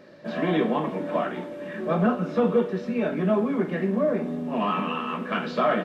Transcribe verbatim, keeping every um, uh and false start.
It's really a wonderful party. Well, Milton, it's so good to see you. You know, we were getting worried. Well, I'm, I'm kind of sorry.